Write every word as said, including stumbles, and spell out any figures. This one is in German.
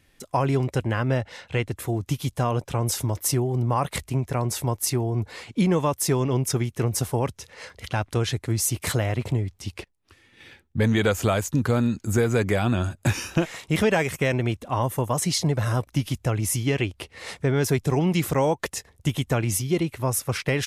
Alle Unternehmen reden von digitaler Transformation, Marketingtransformation, Innovation und so weiter und so fort. Ich glaube, da ist eine gewisse Klärung nötig. Wenn wir das leisten können, sehr, sehr gerne. Ich würde eigentlich gerne damit anfangen. Was ist denn überhaupt Digitalisierung? Wenn man so in die Runde fragt, Digitalisierung, was, was stellst